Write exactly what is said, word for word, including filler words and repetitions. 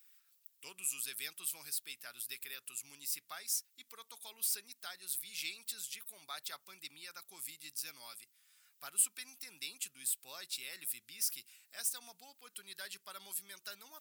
Todos os eventos vão respeitar os decretos municipais e protocolos sanitários vigentes de combate à pandemia da covid dezenove. Para o superintendente do esporte, Hélio Vibisky, esta é uma boa oportunidade para movimentar não